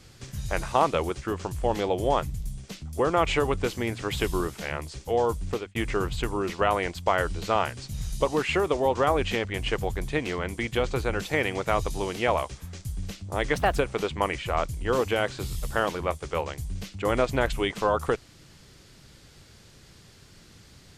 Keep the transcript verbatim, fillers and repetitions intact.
And Honda withdrew from Formula One. We're not sure what this means for Subaru fans, or for the future of Subaru's rally-inspired designs, but we're sure the World Rally Championship will continue and be just as entertaining without the blue and yellow. I guess that's it for this money shot. Eurojax has apparently left the building. Join us next week for our crit-